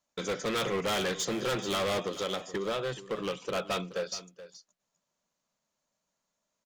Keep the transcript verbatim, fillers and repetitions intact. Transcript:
de zonas rurales son trasladados a las ciudades por los tratantes.